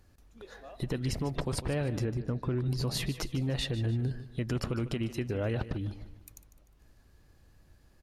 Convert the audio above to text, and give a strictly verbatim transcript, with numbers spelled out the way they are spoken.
L'établissement prospère et les habitants colonisent ensuite Innishannon et d'autres localités de l'arrière-pays.